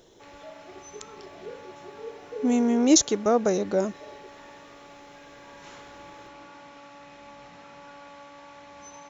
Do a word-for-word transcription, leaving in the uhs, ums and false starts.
мимимишки баба яга